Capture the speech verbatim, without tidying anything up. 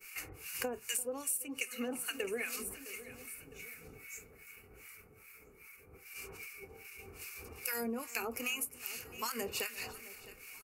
God, this little sink in the middle of the room. There are no balconies on the ship.